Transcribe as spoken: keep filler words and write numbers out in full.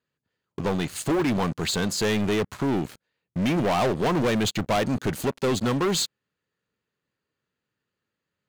with only forty-one percent saying they approve. Meanwhile, one way Mister Biden could flip those numbers